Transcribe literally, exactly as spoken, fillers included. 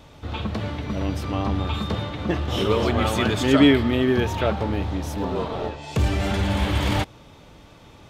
I don't smile much. So. You will when you see this maybe, truck. Maybe this truck will make me smile.